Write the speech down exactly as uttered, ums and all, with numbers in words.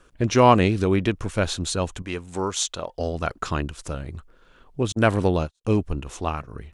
And Johnny, though he did profess himself to be averse to all that kind of thing, was nevertheless open to flattery.